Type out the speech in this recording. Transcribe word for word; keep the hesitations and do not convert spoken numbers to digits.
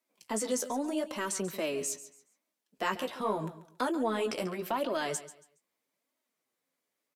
as it is only a passing phase. Back at home, unwind and revitalize